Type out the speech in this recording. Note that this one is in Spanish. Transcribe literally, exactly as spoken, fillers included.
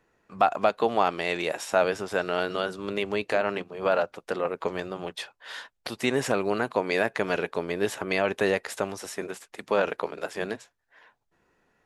Va, va como a medias, ¿sabes? O sea, no, no es ni muy caro ni muy barato, te lo recomiendo mucho. ¿Tú tienes alguna comida que me recomiendes a mí ahorita ya que estamos haciendo este tipo de recomendaciones?